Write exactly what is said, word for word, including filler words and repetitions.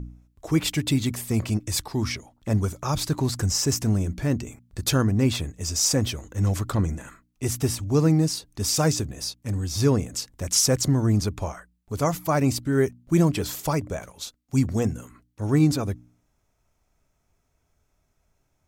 Quick strategic thinking is crucial, and with obstacles consistently impending, determination is essential in overcoming them. It's this willingness, decisiveness, and resilience that sets Marines apart. With our fighting spirit, we don't just fight battles, we win them. Marines are the